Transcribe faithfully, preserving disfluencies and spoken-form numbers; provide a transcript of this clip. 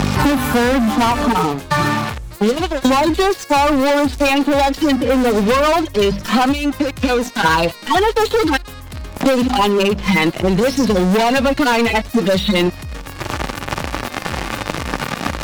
preferred dot com. One of the largest Star Wars fan collections in the world is coming to Cosi. Unofficial date on May tenth, and this is a one-of-a-kind exhibition